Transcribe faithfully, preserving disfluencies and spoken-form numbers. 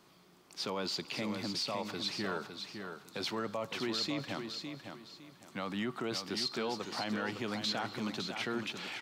So as the King so as himself, the king is, himself here, is here, as we're about to receive him, you know, the Eucharist you know, the is still the, the primary healing, primary healing sacrament of the Church.